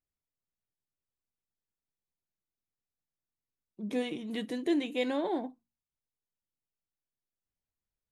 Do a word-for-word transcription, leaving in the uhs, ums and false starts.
Yo, yo te entendí que no.